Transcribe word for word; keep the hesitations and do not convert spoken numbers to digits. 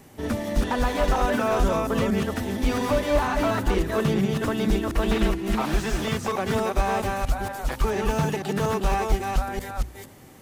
Alaye lọ́lọ́rọ̀ only me know. You go there all day only me know, only me know, only me know. I'm losing sleep over nobody. Go alone like nobody.